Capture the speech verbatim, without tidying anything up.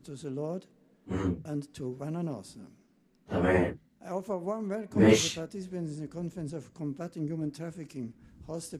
to the Lord mm. and to one another. Amen. I offer warm welcome Wish. to the participants in the Conference of Combating Human Trafficking, hosted